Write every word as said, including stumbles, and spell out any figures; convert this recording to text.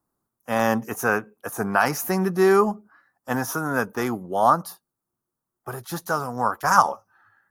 And it's a it's a nice thing to do, and it's something that they want, but it just doesn't work out.